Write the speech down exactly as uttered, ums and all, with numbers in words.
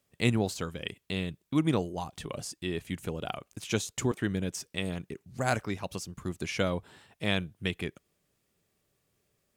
annual survey, and it would mean a lot to us if you'd fill it out. It's just two or three minutes, and it radically helps us improve the show and make it